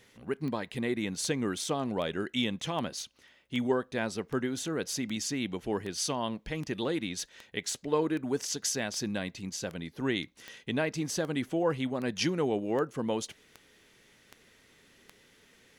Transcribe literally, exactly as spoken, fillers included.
written by Canadian singer-songwriter Ian Thomas. He worked as a producer at C B C before his song Painted Ladies exploded with success in nineteen seventy-three. In nineteen seventy-four, he won a Juno Award for Most